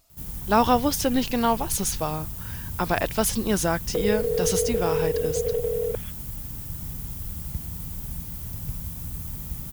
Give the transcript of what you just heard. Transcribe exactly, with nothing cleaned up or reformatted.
Laura wusste nicht genau, was es war, aber etwas in ihr sagte ihr, dass es die Wahrheit ist.